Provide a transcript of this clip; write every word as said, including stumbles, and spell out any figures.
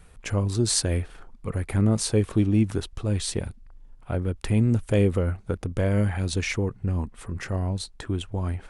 Charles is safe, but I cannot safely leave this place yet. I have obtained the favor that the bearer has a short note from Charles to his wife.